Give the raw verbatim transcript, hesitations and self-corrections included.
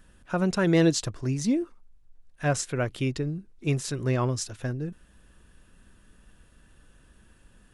"Haven't I managed to please you?" asked Rakitin, instantly almost offended.